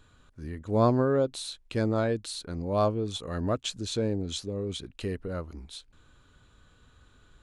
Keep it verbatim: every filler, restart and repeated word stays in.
The agglomerates, kenytes, and lavas are much the same as those at Cape Evans.